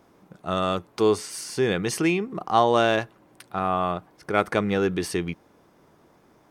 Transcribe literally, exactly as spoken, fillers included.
Uh, to si nemyslím, ale uh, zkrátka měli by si víc